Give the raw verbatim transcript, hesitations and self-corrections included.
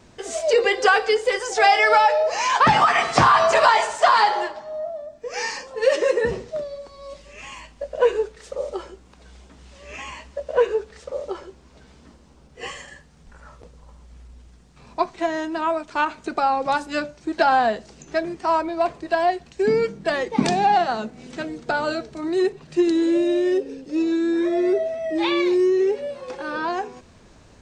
Stupid doctor says it's right or wrong. I want to talk to my son! Okay, now we'll talk about what you did today. Can you tell me what today? Tuesday, yeah. Can you spell it for me? T U E